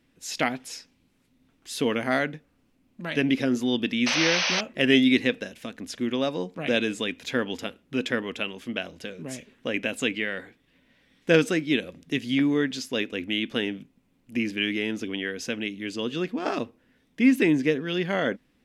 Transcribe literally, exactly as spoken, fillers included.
starts sort of hard, right. then becomes a little bit easier, yep. and then you get hit that fucking scooter level. Right. That is like the turbo tu- the turbo tunnel from Battletoads. Right. Like that's like your, that was like, you know, if you were just like like me playing these video games like when you're seven, eight years old, you're like, wow, these things get really hard.